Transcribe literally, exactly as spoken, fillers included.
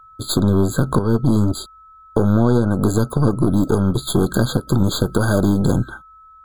bicu nibiza kuba bingi, omwanya niguza kuba guri omu bicweka bishatu nishatu aharingana.